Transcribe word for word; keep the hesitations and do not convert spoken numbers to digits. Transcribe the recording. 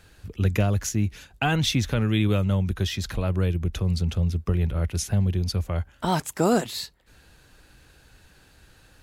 Le Galaxy, and she's kind of really well known because she's collaborated with tons and tons of brilliant artists. How am we doing so far? Oh, it's good.